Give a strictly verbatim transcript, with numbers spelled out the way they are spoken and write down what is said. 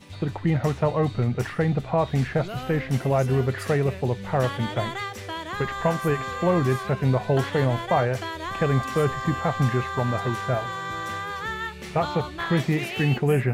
After the Queen Hotel opened, a train departing Chester Station collided with a trailer full of paraffin tanks, which promptly exploded, setting the whole train on fire, killing thirty-two passengers from the hotel. That's a pretty extreme collision.